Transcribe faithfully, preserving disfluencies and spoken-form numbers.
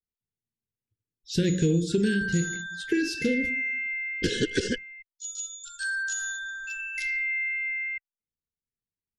Psychosomatic stress cough.